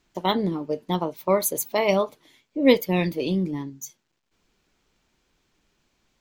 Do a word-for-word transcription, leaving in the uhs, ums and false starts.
Savannah with naval forces failed, he returned to England.